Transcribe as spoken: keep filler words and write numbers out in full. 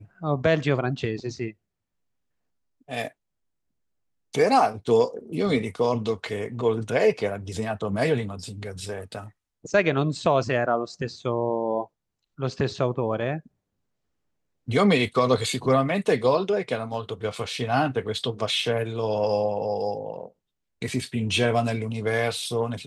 Oh, belgio-francese, sì. Eh, peraltro, io mi ricordo che Goldrake era disegnato meglio di Mazinger Z. Sai che non so se era lo stesso, lo stesso autore? Io mi ricordo che sicuramente Goldrake era molto più affascinante, questo vascello che si spingeva nell'universo, ne-